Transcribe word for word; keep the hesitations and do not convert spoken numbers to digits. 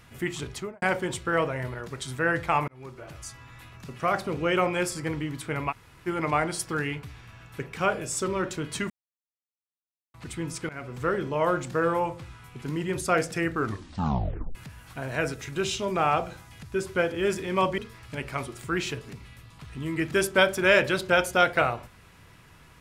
It features a two and a half inch barrel diameter, which is very common in wood bats. The approximate weight on this is going to be between a minus two and a minus three. The cut is similar to a two, which means it's going to have a very large barrel with a medium-sized taper. And it has a traditional knob. This bet is M L B and it comes with free shipping. And you can get this bet today at just bets dot com.